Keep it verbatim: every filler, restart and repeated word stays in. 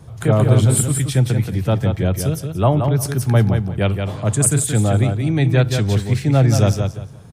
că angajăm suficientă lichiditate în piață la un preț cât mai bun. Iar aceste scenarii, imediat ce vor fi finalizate